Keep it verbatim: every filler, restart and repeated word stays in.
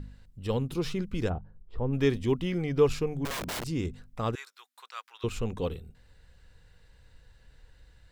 যন্ত্রশিল্পীরা ছন্দের জটিল নিদর্শনগুলি বাজিয়ে তাঁদের দক্ষতা প্রদর্শন করেন।